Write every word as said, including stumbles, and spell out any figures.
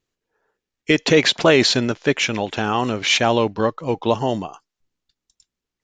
It takes place in the fictional town of Shallow Brook, Oklahoma.